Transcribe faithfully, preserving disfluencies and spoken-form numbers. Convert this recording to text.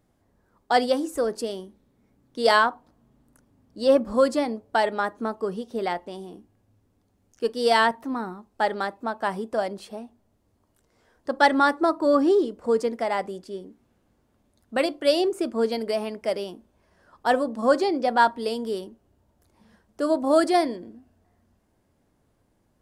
और यही सोचें कि आप यह भोजन परमात्मा को ही खिलाते हैं, क्योंकि ये आत्मा परमात्मा का ही तो अंश है। तो परमात्मा को ही भोजन करा दीजिए, बड़े प्रेम से भोजन ग्रहण करें। और वो भोजन जब आप लेंगे तो वो भोजन